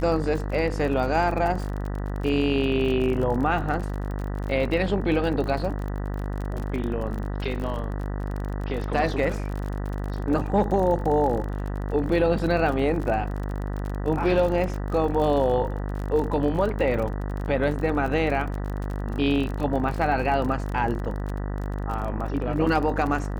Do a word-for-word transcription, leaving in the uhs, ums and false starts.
Entonces ese lo agarras y lo majas. Eh, ¿Tienes un pilón en tu casa? Un pilón que no... Que es como ¿Sabes super, qué es? No, un pilón es una herramienta. Un ah. pilón es como, como un moltero, pero es de madera y como más alargado, más alto. Ah, más y tiene una boca más